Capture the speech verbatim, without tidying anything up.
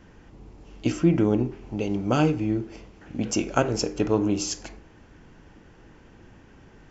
if we don't then in my view we take unacceptable risks